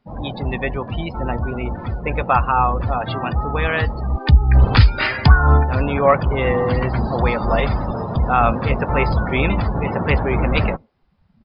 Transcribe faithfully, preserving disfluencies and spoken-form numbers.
each individual piece, and I really think about how uh, she wants to wear it. Now, New York is a way of life. Um, it's a place to dream. It's a place where you can make it.